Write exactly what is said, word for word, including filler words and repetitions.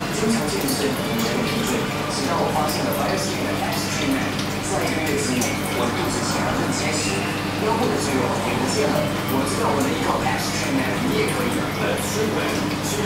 经常见证没有疲倦，直到我发现了 Bioskin 的 X T-Man， 在一个月之内，我肚子显得更结实，腰部的肌肉也不见了。我知道我能依靠 X T-Man， 你也可以。Let's